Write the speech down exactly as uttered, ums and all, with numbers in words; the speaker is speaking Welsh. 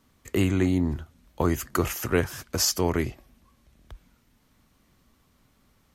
Eileen oedd gwrthrych y stori.